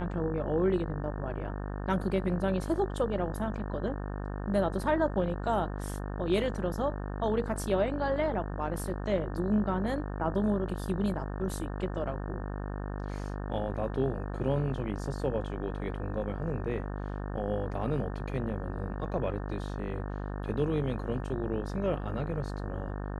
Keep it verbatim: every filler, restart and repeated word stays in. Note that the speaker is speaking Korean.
결국에 어울리게 된다고 말이야. 난 그게 굉장히 세속적이라고 생각했거든. 근데 나도 살다 보니까 어, 예를 들어서 어, 우리 같이 여행 갈래? 라고 말했을 때 누군가는 나도 모르게 기분이 나쁠 수 있겠더라고. 어, 나도 그런 적이 있었어가지고 되게 동감을 하는데, 어, 나는 어떻게 했냐면은, 아까 말했듯이, 되도록이면 그런 쪽으로 생각을 안 하기로 했었잖아.